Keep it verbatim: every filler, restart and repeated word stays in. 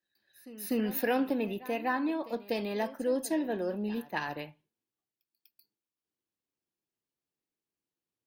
Sul fronte mediterraneo ottenne la Croce al valor militare.